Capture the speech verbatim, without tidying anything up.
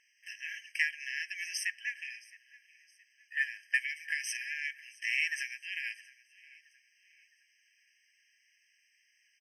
Não quero nada, mas eu sempre levei. Ela levou pra casa com tênis, ela adorava.